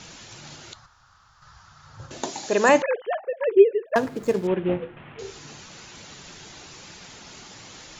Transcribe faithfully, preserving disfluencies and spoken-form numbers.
Прямая в Санкт-Петербурге.